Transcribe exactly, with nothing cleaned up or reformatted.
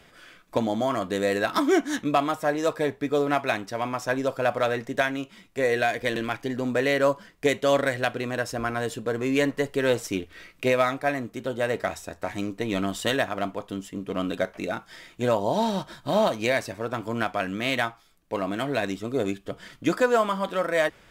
Como monos, de verdad. Van más salidos que el pico de una plancha. Van más salidos que la proa del Titanic, que, la, que el mástil de un velero, que Torres la primera semana de Supervivientes. Quiero decir, que van calentitos ya de casa. Esta gente, yo no sé, les habrán puesto un cinturón de castidad. Y luego, oh, oh, llega, se frotan con una palmera. Por lo menos la edición que yo he visto. Yo es que veo más otros real...